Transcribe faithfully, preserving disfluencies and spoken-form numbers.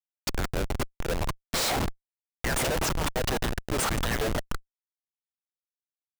Die Verletzungen hat die Bundesregierung